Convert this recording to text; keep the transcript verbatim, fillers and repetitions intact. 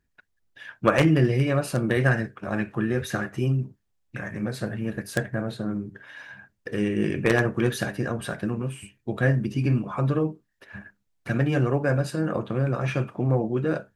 وعلة اللي هي مثلا بعيدة عن عن الكلية بساعتين. يعني مثلا هي كانت ساكنة مثلا آه، بعيدة عن الكلية بساعتين أو ساعتين ونص، وكانت بتيجي المحاضرة تمانية إلا ربع مثلا أو تمانية إلا عشرة تكون موجودة.